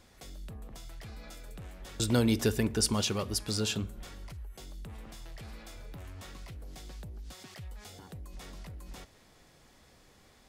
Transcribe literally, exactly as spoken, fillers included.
There's no need to think this much about this position.